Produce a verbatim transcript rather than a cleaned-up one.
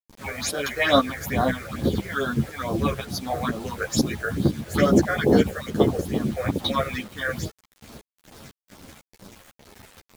when you set it down, makes the item here, you know, a little bit smaller and a little bit sleeker. So it's kind of good from a couple standpoints. A lot of the appearance.